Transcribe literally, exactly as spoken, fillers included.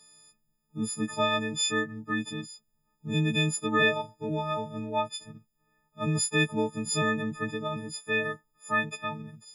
loosely clad in shirt and breeches, leaned against the rail the while and watched him, unmistakable concern imprinted on his fair, frank countenance.